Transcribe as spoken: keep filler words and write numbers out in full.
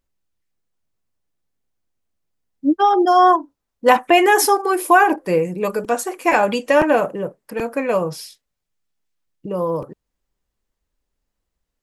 No, no, las penas son muy fuertes. Lo que pasa es que ahorita lo, lo- creo que los, lo-